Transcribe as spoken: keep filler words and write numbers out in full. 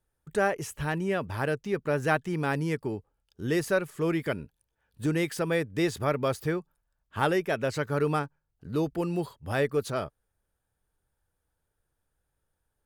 एउटा स्थानीय भारतीय प्रजाति मानिएको लेसर फ्लोरिकन, जुन एक समय देशभर बस्थ्यो, हालैका दशकहरूमा लोपोन्मुख भएको छ।